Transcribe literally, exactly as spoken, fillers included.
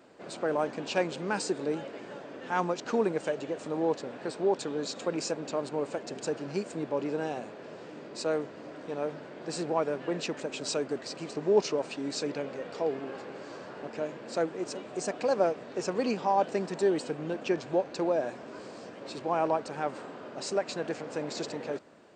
Spray line can change massively how much cooling effect you get from the water, because water is twenty-seven times more effective at taking heat from your body than air. So, you know, this is why the windshield protection is so good, because it keeps the water off you so you don't get cold. Okay, so it's a, it's a clever, it's a really hard thing to do, is to judge what to wear, which is why I like to have a selection of different things just in case.